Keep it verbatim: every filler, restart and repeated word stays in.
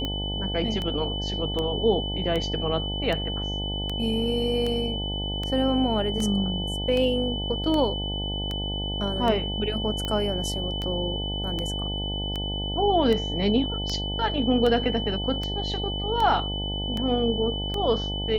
なんか一部の仕事を依頼してもらってやってます。へえ。それはもうあれですか、うん、スペイン語とあの、はい、両方使うような仕事なんですか？そうですね。日本しか日本語だけだけど、こっちの仕事は日本語とスペ